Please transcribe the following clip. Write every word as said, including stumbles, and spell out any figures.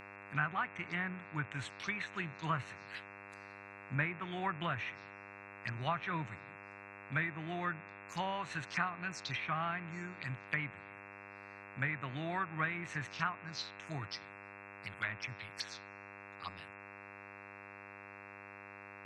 And I'd like to end with this priestly blessings. May the Lord bless you and watch over you. May the Lord cause his countenance to shine you and favor you. May the Lord raise his countenance toward you and grant you peace. Amen.